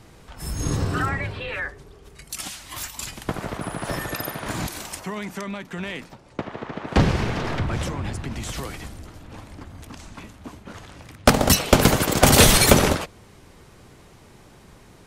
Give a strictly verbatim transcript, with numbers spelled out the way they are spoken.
Target here. Throwing thermite grenade. My drone has been destroyed.